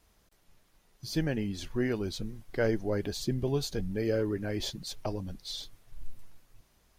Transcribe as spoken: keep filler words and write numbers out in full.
Ximenes' realism gave way to symbolist and neo-Renaissance elements.